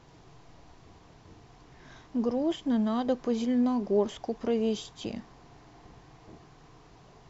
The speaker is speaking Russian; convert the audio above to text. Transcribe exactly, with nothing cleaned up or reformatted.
грустно надо по зеленогорску провести